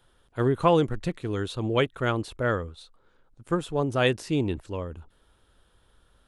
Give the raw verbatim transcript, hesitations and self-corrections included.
I recall in particular some white-crowned sparrows, the first ones I had seen in Florida.